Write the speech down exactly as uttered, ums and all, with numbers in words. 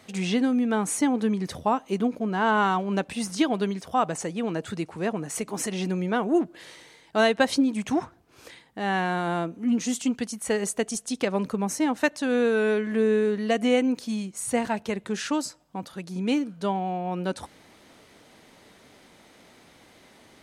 du génome humain, c'est en deux mille trois, et donc on a, on a pu se dire en deux mille trois, ah bah ça y est, on a tout découvert, on a séquencé le génome humain, ouh, on n'avait pas fini du tout. Euh, une, juste une petite statistique avant de commencer. En fait, euh, le, l'A D N qui sert à quelque chose, entre guillemets, dans notre